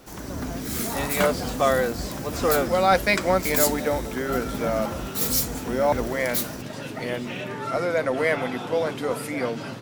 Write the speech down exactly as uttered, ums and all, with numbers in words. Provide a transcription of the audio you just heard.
Anything else as far as what sort of? Well, I think one thing you know we don't do is uh, we all the win, and other than the wind, when you pull into a field.